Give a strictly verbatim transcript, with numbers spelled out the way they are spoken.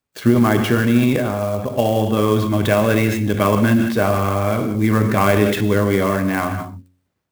through my journey of all those modalities and development, uh, we were guided to where we are now.